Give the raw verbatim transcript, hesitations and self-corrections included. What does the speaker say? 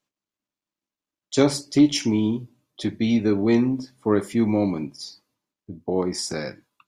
"Just teach me to be the wind for a few moments," the boy said.